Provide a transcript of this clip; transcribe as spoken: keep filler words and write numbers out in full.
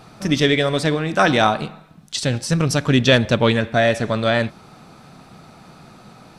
Ti dicevi che non lo seguono in Italia, c'è sempre un sacco di gente poi nel paese quando entri.